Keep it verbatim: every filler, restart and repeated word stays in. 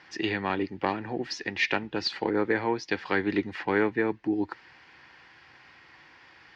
des ehemaligen Bahnhofs entstand das Feuerwehrhaus der Freiwilligen Feuerwehr Burg.